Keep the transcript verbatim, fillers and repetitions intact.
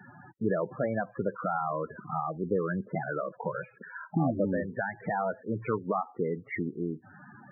you know, playing up to the crowd. Uh, they were in Canada, of course. Uh, mm-hmm. But then Don Callis interrupted to